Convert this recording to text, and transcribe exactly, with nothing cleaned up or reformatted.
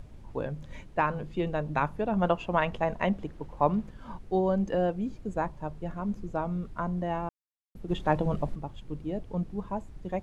Cool. Dann vielen Dank dafür. Da haben wir doch schon mal einen kleinen Einblick bekommen. Und äh, wie ich gesagt habe, wir haben zusammen an der Gestaltung in Offenbach studiert und du hast direkt